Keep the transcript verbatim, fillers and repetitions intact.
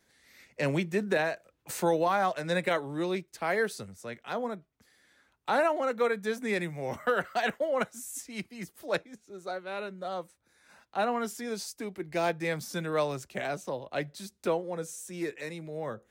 And we did that for a while, and then it got really tiresome. It's like, I want to, I don't want to go to Disney anymore. I don't want to see these places. I've had enough. I don't want to see the stupid goddamn Cinderella's castle. I just don't want to see it anymore.